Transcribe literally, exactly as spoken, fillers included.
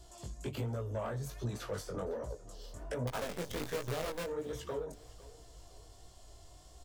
became the largest police force in the world. And why that history feels relevant when you're scrolling